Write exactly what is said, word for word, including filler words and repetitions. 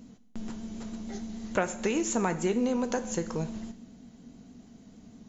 простые самодельные мотоциклы